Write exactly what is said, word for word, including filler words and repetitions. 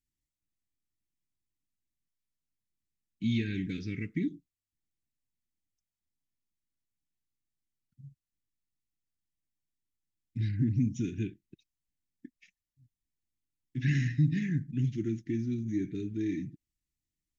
¿Y adelgaza rápido? No, pero es que sus dietas de